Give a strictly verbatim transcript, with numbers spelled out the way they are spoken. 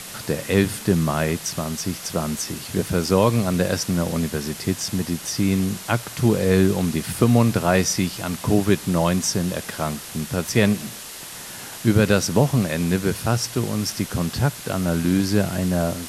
der elfte Mai zweitausendzwanzig. Wir versorgen an der Essener Universitätsmedizin aktuell um die fünfunddreißig an Covid neunzehn erkrankten Patienten. Über das Wochenende befasste uns die Kontaktanalyse einer